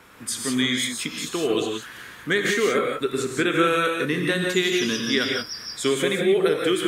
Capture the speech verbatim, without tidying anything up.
It's from these cheap stores. Make sure that there's a bit of a, an indentation in here. So if any water does